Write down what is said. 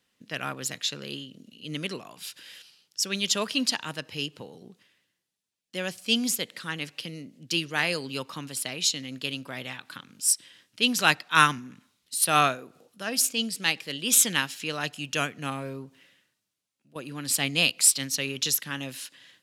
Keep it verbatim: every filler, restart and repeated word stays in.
that I was actually in the middle of. So when you're talking to other people, there are things that kind of can derail your conversation and getting great outcomes. Things like um, so, those things make the listener feel like you don't know what you want to say next, and so you're just kind of